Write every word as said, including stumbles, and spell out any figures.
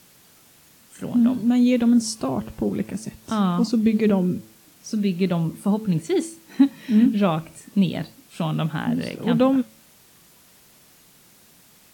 från mm, dem. Man ger dem en start på olika sätt. Ja. Och så bygger de... Så bygger de förhoppningsvis mm. rakt ner från de här kanterna. Och de